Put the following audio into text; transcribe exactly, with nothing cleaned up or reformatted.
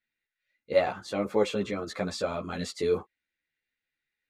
Yeah, so unfortunately, Jones kind of saw minus two.